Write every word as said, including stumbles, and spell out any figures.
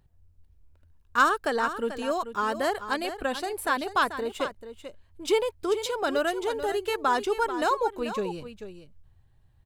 આ કલાકૃતિઓ આદર અને પ્રશંસાને પાત્ર છે, જેને તુચ્છ મનોરંજન તરીકે બાજુ પર ન મૂકવી જોઈએ.